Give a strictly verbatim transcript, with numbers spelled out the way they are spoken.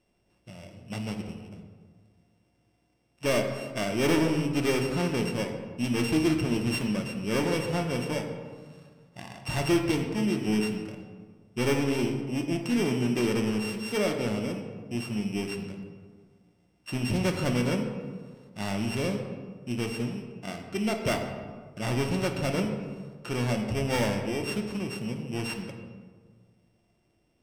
어, 만나게 됩니다. 자, 아, 여러분들의 삶에서 이 메시지를 통해 주신 말씀, 여러분의 삶에서 아, 가질된 꿈이 무엇입니까? 여러분이 웃기는 웃는데 여러분을 씁쓸하게 하는 웃음이 무엇입니까? 지금 생각하면은 아 이제 이것은 아, 끝났다 라고 생각하는 그러한 공허하고 슬픈 웃음은 무엇입니까?